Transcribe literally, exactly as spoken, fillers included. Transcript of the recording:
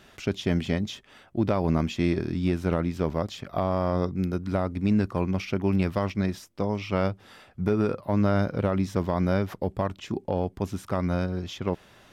przedsięwzięć. Udało nam się je zrealizować, a dla gminy Kolno szczególnie ważne jest to, że były one realizowane w oparciu o pozyskane środki.